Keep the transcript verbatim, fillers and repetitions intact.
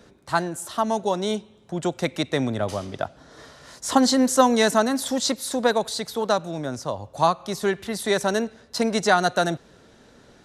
단 삼억 원이 부족했기 때문이라고 합니다. 선심성 예산은 수십 수백억씩 쏟아부으면서 과학기술 필수 예산은 챙기지 않았다는